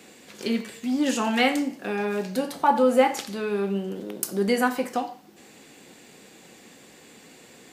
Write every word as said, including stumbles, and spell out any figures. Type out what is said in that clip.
Et puis j'emmène euh, deux trois dosettes de, de désinfectant.